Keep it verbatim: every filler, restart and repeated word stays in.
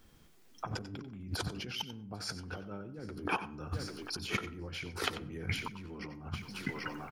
A ten drugi, co pociesznym basem gada, jak wygląda, jak chcecie chyliła się w torbie dziwożona, dziwożona.